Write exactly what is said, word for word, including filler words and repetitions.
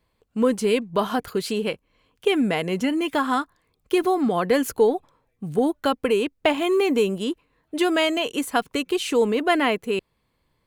مجھے بہت خوشی ہے کہ مینیجر نے کہا کہ وہ ماڈلز کو وہ کپڑے پہننے دیں گی جو میں نے اس ہفتے کے شو میں بنائے تھے۔